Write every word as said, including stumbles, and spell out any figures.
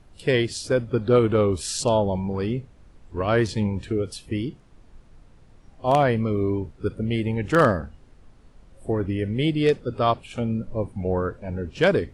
"Okay," said the dodo solemnly, rising to its feet. "I move that the meeting adjourn for the immediate adoption of more energetic